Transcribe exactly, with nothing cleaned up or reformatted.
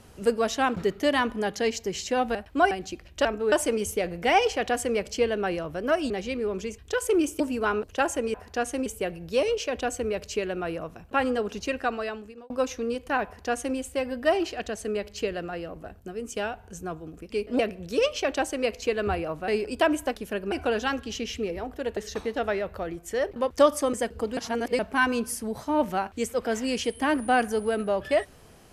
Wygłaszałam dytyramb na cześć teściowe. Momencik. Czasem jest jak gęś, a czasem jak ciele majowe. No i na ziemi łomżyńskiej czasem jest, mówiłam, czasem, czasem jest jak gęś, a czasem jak ciele majowe. Pani nauczycielka moja mówi, Małgosiu, nie tak. Czasem jest jak gęś, a czasem jak ciele majowe. No więc ja znowu mówię, jak gęś, a czasem jak ciele majowe. I tam jest taki fragment. Koleżanki się śmieją, które to jest Trzepietowa i okolicy, bo to, co zakoduje na pamięć słuchowa, jest, okazuje się tak bardzo głębokie,